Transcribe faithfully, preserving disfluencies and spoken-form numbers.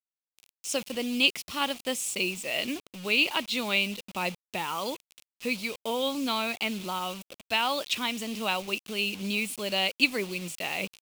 So for the next part of this season, we are joined by Belle, who you all know and love. Belle chimes into our weekly newsletter every Wednesday,